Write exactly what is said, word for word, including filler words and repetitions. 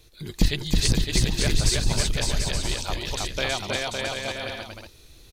Le crédit de cette libertation à